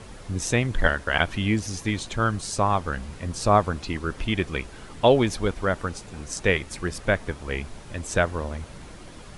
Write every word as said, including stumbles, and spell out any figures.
In the same paragraph, he uses these terms sovereign and sovereignty repeatedly, always with reference to the states, respectively and severally.